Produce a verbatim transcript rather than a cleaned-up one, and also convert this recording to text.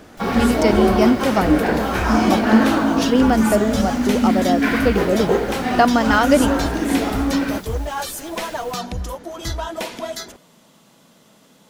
Italy ಯಂತ್ರವಾಯಿತು ಮತ್ತು ಶ್ರೀಮಂತರು ಮತ್ತು ಅವರ ತುಕಡಿಗಳು ತಮ್ಮ ನಾಗರಿಕ